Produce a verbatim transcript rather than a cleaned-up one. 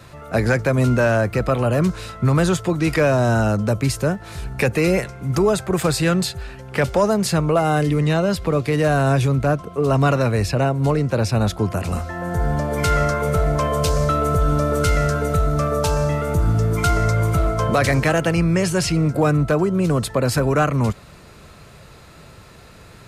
Exactament de què parlarem. Només us puc dir que de pista que té dues professions que poden semblar allunyades, però que ella ha ajuntat la mar de bé. Serà molt interessant escoltar-la. Va, que encara tenim més de cinquanta-vuit minuts per assegurar-nos